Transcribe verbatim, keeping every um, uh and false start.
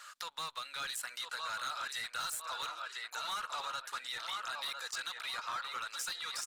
ಮತ್ತೊಬ್ಬ ಬಂಗಾಳಿ ಸಂಗೀತಗಾರ ಅಜಯ್ ದಾಸ್ ಅವರು ಕುಮಾರ್ ಅವರ ಧ್ವನಿಯಲ್ಲಿ ಅನೇಕ ಜನಪ್ರಿಯ ಹಾಡುಗಳನ್ನು ಸಂಯೋಜಿಸಿದ್ದಾರೆ.